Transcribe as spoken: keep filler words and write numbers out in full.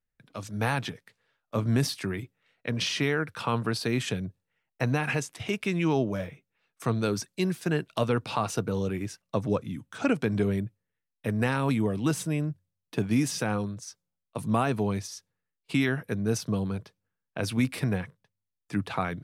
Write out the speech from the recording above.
of magic, of mystery, and shared conversation, and that has taken you away from those infinite other possibilities of what you could have been doing, and now you are listening to these sounds of my voice here in this moment as we connect through time